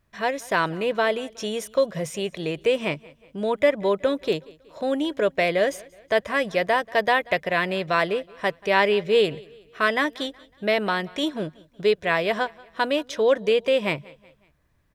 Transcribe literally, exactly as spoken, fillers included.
हर सामने वाली चीज़ को घसीट लेते हैं, मोटरबोटों के, खूनी प्रोपेलर्स, तथा यदा कदा टकराने वाले हत्यारे व्हेल, हालांकि, मैं मानती हूँ, वे प्रायः, हमें छोड़ देते हैं